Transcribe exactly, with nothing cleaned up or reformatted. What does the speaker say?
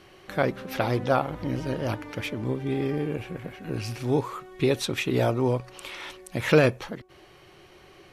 Frajda, jak to się mówi, z dwóch pieców się jadło chleb.